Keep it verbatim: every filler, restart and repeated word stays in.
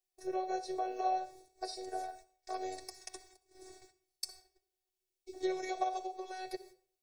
들어가지 말라 하시니라. 아멘. 이제 우리가 마가복음을